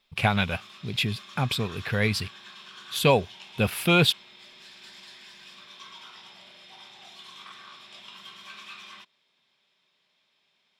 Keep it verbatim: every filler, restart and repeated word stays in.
Canada, which is absolutely crazy. So the first